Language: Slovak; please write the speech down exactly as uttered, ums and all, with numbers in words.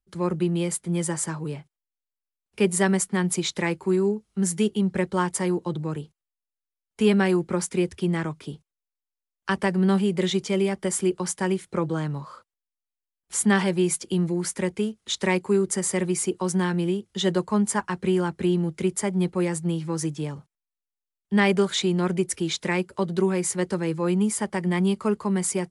tvorby miest nezasahuje. Keď zamestnanci štrajkujú, mzdy im preplácajú odbory. Tie majú prostriedky na roky. A tak mnohí držitelia Tesly ostali v problémoch. V snahe výjsť im v ústrety, štrajkujúce servisy oznámili, že do konca apríla príjmu tridsať nepojazdných vozidiel. Najdlhší nordický štrajk od druhej svetovej vojny sa tak na niekoľko mesiacov